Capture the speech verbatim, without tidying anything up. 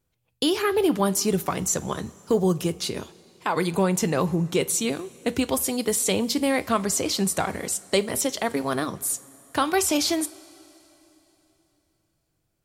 eHarmony wants you to find someone who will get you. How are you going to know who gets you? If people send you the same generic conversation starters, they message everyone else. Conversations